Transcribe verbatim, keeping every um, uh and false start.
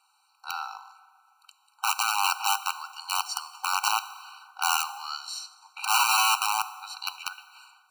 Um, I know what happened with the Nets in Florida uh, was, uh, was injured.